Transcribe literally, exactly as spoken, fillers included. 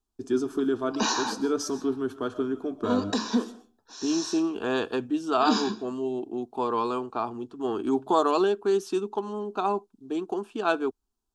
certeza foi levado em consideração pelos meus pais quando me compraram. Sim, sim, é, é bizarro como o Corolla é um carro muito bom. E o Corolla é conhecido como um carro bem confiável.